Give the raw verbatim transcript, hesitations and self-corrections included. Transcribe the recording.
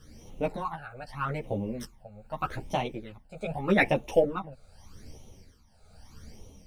แล้วก็อาหารเมื่อเช้านี่ผมผมก็ประทับใจอีกเลยครับจริงๆผมไม่อยากจะชมมาก